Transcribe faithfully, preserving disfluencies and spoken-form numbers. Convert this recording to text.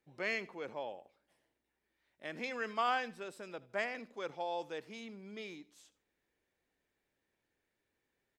banquet hall. And he reminds us in the banquet hall that he meets